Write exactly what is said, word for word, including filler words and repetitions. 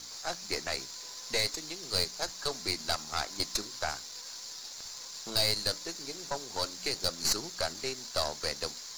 ác địa này, để cho những người khác không bị làm hại như chúng ta. Ngay lập tức những vong hồn kia gầm rú cả lên tỏ vẻ đồng